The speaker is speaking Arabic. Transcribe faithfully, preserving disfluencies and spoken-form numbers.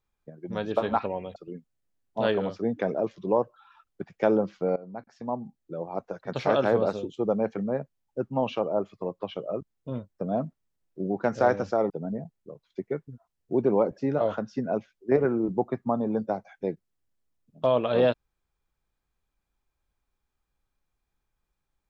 يعني ما دي فكره طبعا. اه أيوة. كمصريين كان ألف دولار بتتكلم في ماكسيمم، لو حتى كانت ساعتها هيبقى سوق سودا مية في المية اتناشر ألف تلتاشر ألف. م. تمام. وكان ساعتها أيوة. سعر ثمانية لو تفتكر، ودلوقتي لا أوه. خمسين ألف غير البوكيت ماني اللي انت هتحتاجه. اه لا هي